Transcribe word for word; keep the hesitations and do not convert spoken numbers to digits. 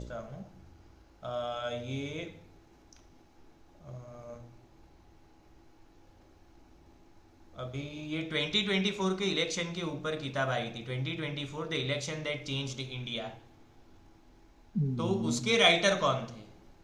रहा हूँ, ये आ, अभी ये ट्वेंटी ट्वेंटी फोर के इलेक्शन के ऊपर किताब आई थी, twenty twenty four the election that changed India. तो उसके राइटर कौन थे?